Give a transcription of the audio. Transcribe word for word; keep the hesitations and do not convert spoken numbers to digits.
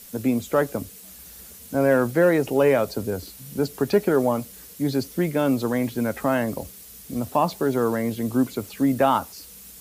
the beam strike them. Now there are various layouts of this. This particular one uses three guns arranged in a triangle, and the phosphors are arranged in groups of three dots.